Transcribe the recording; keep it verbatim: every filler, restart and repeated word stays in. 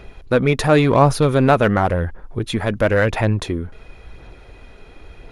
Let me tell you also of another matter, which you had better attend to.